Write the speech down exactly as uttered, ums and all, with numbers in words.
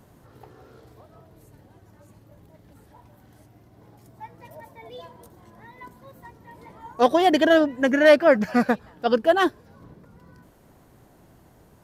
O kuya, di ka na nagre-record. Pagod ka na.